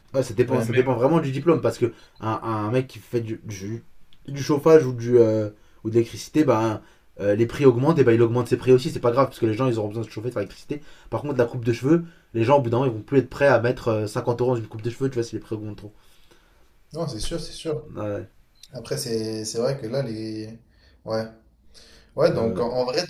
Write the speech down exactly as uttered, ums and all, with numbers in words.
Ouais, ça dépend, ouais, ça dépend vraiment du diplôme, parce que un, un mec qui fait du, du, du chauffage ou, du, euh, ou de l'électricité, bah, euh, les prix augmentent, et bah, il augmente ses prix aussi, c'est pas grave, parce que les gens ils auront besoin de se chauffer, de faire l'électricité. Par contre, la coupe de cheveux, les gens au bout d'un moment ils vont plus être prêts à mettre cinquante euros dans une coupe de cheveux, tu vois, si les prix augmentent trop. Non, c'est sûr, c'est sûr. Ouais. Après, c'est c'est vrai que là, les. Ouais. Ouais, donc Euh, en, en vrai,